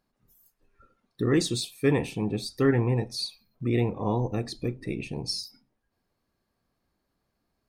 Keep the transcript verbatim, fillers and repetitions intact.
The race was finished in just thirty minutes, beating all expectations.